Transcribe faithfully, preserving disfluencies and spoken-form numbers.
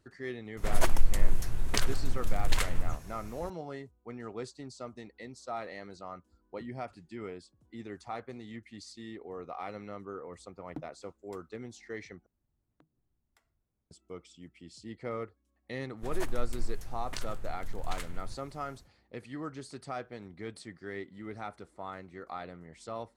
create a new batch, you can. But this is our batch right now. Now, normally when you're listing something inside Amazon, what you have to do is either type in the U P C or the item number or something like that. So for demonstration, this book's U P C code, and what it does is it pops up the actual item. Now, sometimes if you were just to type in good to great, you would have to find your item yourself.